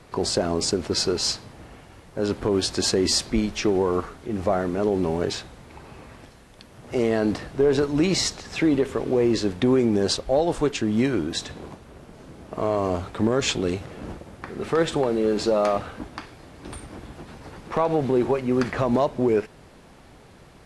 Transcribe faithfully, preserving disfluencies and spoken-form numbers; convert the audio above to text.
sound synthesis as opposed to, say, speech or environmental noise. And there's at least three different ways of doing this, all of which are used uh, commercially. The first one is uh, probably what you would come up with